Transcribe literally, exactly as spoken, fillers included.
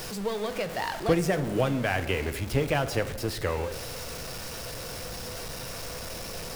We'll look at that. Let's but he's had one bad game. If you take out San Francisco,